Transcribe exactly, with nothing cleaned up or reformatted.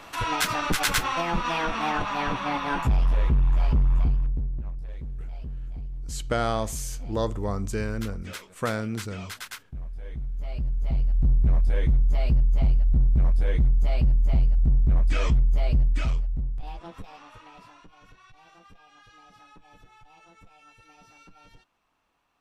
Smash some head down, down, down, down, down, down, take, take, take, take. Spouse, loved ones in, and friends, and don't take, take, take, don't take, take, take, don't take, take, take, don't take, take, take.